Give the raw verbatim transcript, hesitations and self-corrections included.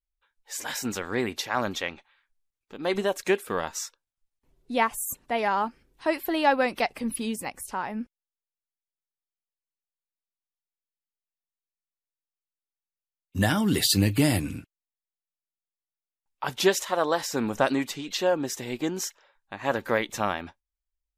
His lessons are really challenging, but maybe that's good for us. Yes, they are. Hopefully I won't get confused next time. Now listen again. I've just had a lesson with that new teacher, Mister Higgins. I had a great time.